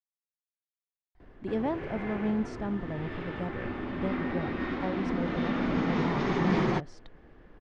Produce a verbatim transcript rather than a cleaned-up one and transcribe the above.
The event of Lorraine stumbling to the gutter, dead drunk, always made the next interest.